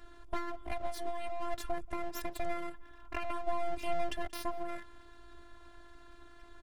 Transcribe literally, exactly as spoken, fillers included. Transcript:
Well, I was wondering what's with them, said Janella. I know one came into it somewhere.